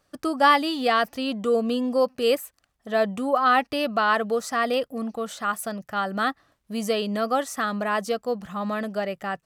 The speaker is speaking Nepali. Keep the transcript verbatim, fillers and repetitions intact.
पुर्तगाली यात्री डोमिङ्गो पेस र डुआर्टे बारबोसाले उनको शासनकालमा विजयनगर साम्राज्यको भ्रमण गरेका थिए।